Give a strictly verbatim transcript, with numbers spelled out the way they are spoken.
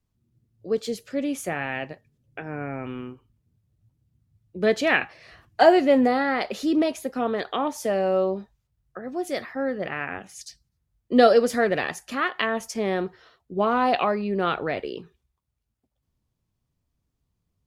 which is pretty sad. Um, but yeah, other than that, he makes the comment also, or was it her that asked? No, it was her that asked. Kat asked him, why are you not ready?